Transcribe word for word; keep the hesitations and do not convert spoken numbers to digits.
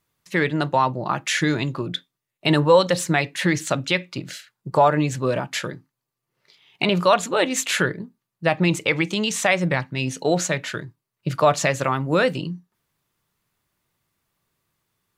Spirit and the Bible are true and good. In a world that's made truth subjective, God and his word are true. And if God's word is true, that means everything he says about me is also true. If God says that I'm worthy,